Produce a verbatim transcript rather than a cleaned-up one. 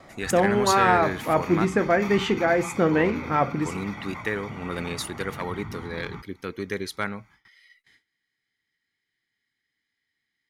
Então a, a polícia vai investigar isso também. A polícia... Con un tuitero, uno de mis tuiteros favoritos del cripto Twitter hispano,